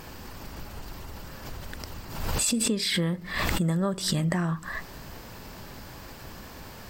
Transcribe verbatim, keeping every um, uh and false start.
吸气时，你能够体验到